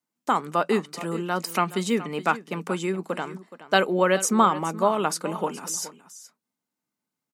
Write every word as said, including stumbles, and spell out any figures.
var utrullad framför Junibacken på Djurgården, där årets mammagala skulle hållas.